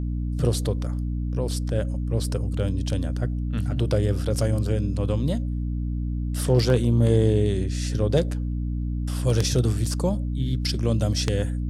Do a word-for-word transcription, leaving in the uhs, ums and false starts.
prostota, proste, proste ograniczenia, tak? Mhm. A tutaj wracając no do mnie, tworzę im środek, tworzę środowisko i przyglądam się